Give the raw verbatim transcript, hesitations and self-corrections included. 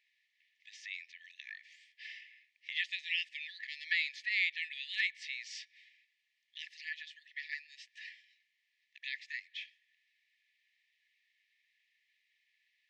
the scenes of her life. He just doesn't often work on the main stage under the lights. He's lots of times just working behind this, the backstage.